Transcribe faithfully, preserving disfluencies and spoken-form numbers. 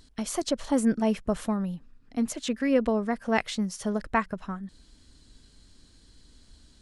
I've such a pleasant life before me, and such agreeable recollections to look back upon.